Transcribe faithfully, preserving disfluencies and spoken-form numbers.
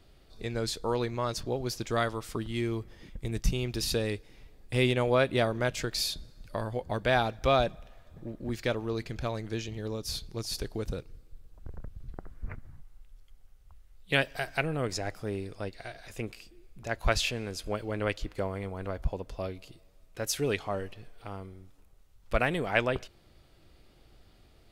in those early months, what was the driver for you in the team to say, hey, you know what? Yeah, our metrics are are bad, but we've got a really compelling vision here. Let's let's stick with it. Yeah, I, I don't know exactly. Like, I, I think that question is when, when do I keep going and when do I pull the plug? That's really hard. Um, but I knew I liked